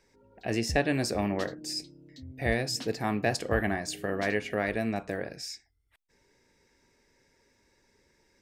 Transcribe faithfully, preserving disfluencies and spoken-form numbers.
As he said in his own words, Paris, the town best organized for a writer to write in that there is.